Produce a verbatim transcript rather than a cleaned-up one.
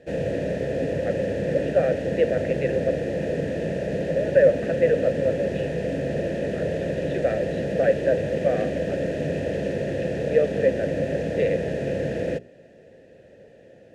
何があって負けてるはず、本来は勝てるはずなのに、機種が失敗したりとか、見遅れたりとかして、